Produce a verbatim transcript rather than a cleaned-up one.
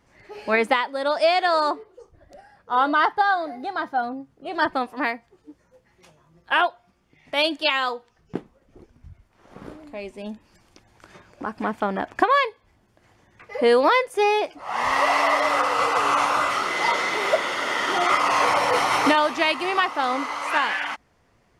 Where's that little Iddle? On my phone. Get my phone. Get my phone from her. Oh, thank you. Crazy. Lock my phone up. Come on. Who wants it? No, Dre, give me my phone. Stop.